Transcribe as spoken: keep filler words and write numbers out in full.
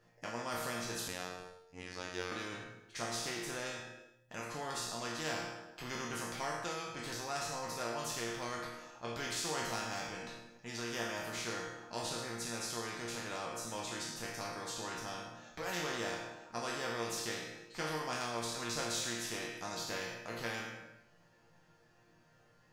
And one of my friends hits me up. He's like, yo, dude, you trying to skate today? And of course, I'm like, yeah. Can we go to a different park though? Because the last time I went to that one skate park, a big story time happened. And he's like, yeah, man, for sure. Also, if you haven't seen that story, go check it out. It's the most recent TikTok girl story time. But anyway, yeah. I'm like, yeah, bro, let's skate. He comes over to my house, and we just have a street skate on this day, okay?